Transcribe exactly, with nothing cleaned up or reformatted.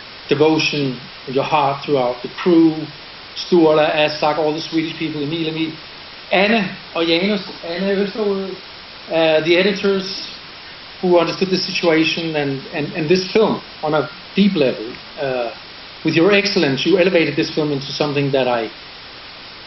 devotion and your heart throughout. The crew, Sturla, Asak, all the Swedish people, Emil, Emil, Anna og Janus, Anna Østerud, uh, the editors who understood the situation, and, and, and this film on a deep level. Uh, with your excellence, you elevated this film into something that I